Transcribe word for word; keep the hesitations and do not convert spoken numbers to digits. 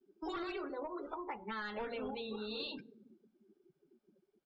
กูรู้อยู่แล้วว่ามึงต้องแต่งงานเร็วๆนี้